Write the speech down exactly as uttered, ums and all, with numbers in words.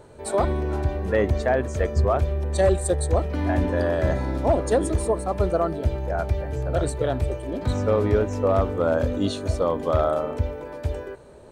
What? The child sex work. Child sex work? And uh, oh, child sex work happens around here. Yeah, that is very unfortunate. So we also have uh, issues of uh,